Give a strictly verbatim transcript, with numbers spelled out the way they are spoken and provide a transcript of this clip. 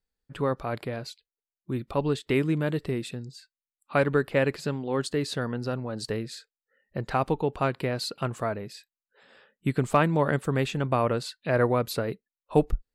to our podcast. We publish daily meditations, Heidelberg Catechism Lord's Day sermons on Wednesdays, and topical podcasts on Fridays. You can find more information about us at our website, hope